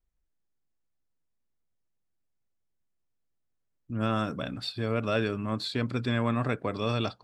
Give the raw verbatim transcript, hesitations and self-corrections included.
Ah, bueno, eso sí es verdad. Yo no siempre tiene buenos recuerdos de las